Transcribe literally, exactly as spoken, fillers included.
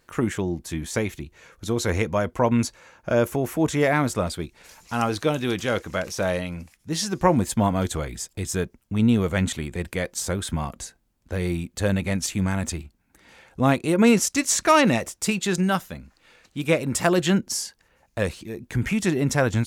crucial to safety, was also hit by problems uh, for forty-eight hours last week. And I was going to do a joke about saying, this is the problem with smart motorways, is that we knew eventually they'd get so smart, they turn against humanity. Like, I mean, it's, did Skynet teach us nothing? You get intelligence, uh, computer intelligence,